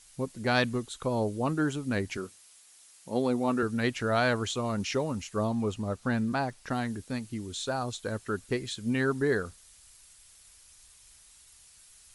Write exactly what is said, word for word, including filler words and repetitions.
what the guidebooks call wonders of nature. The only wonder of nature I ever saw in Schoenstrom was my friend Mac trying to think he was soused after a case of near beer.